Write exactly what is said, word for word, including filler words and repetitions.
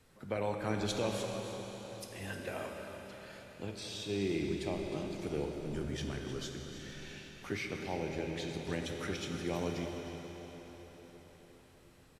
about all kinds of stuff. And uh, let's see, we talked about, for the newbies who might be listening, Christian apologetics is a branch of Christian theology